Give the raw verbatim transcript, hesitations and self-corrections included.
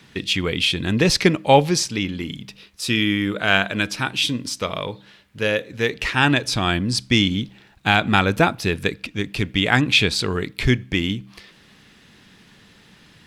situation. And this can obviously lead to uh, an attachment style that that can at times be uh, maladaptive, that, that could be anxious, or it could be